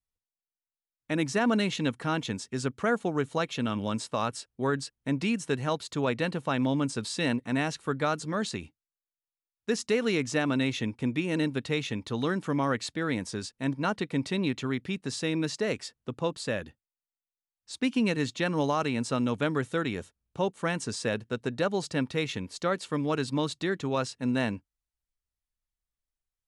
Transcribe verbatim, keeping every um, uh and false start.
An examination of conscience is a prayerful reflection on one's thoughts, words, and deeds that helps to identify moments of sin and ask for God's mercy. This daily examination can be an invitation to learn from our experiences and not to continue to repeat the same mistakes, the Pope said. Speaking at his general audience on November thirtieth, Pope Francis said that the devil's temptation starts from what is most dear to us and then